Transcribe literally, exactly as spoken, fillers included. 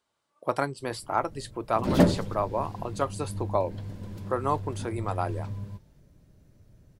Quatre anys més tard disputà la mateixa prova als Jocs d'Estocolm, però no aconseguí medalla.